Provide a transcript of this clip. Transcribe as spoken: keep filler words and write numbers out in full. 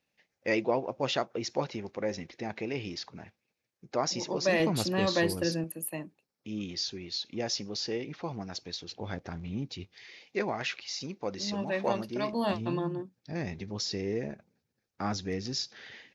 É igual apostar esportivo, por exemplo, tem aquele risco, né? Então, assim, se O você informa Bet, as né? O Bet pessoas. trezentos e sessenta. Isso, isso. E assim, você informando as pessoas corretamente, eu acho que sim, pode ser Não uma tem forma tanto de, problema, de, né? é, de você, às vezes,